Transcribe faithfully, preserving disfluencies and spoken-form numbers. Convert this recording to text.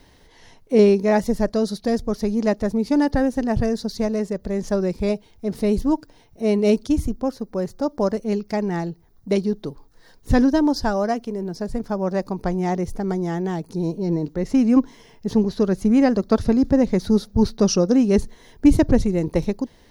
Eh, gracias a todos ustedes por seguir la transmisión a través de las redes sociales de Prensa U D G en Facebook, en X y por supuesto por el canal de YouTube. Saludamos ahora a quienes nos hacen favor de acompañar esta mañana aquí en el Presidium. Es un gusto recibir al doctor Felipe de Jesús Bustos Rodríguez, vicepresidente ejecutivo.